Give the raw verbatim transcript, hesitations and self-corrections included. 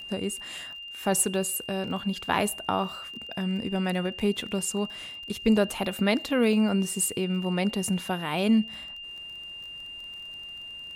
da ist. Falls du das äh, noch nicht weißt, auch ähm, über meine Webpage oder so. Ich bin dort Head of Mentoring und es ist eben, Momento ist ein Verein,